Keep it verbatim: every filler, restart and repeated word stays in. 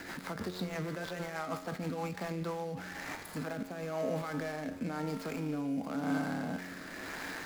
faktycznie wydarzenia ostatniego weekendu zwracają uwagę na nieco inną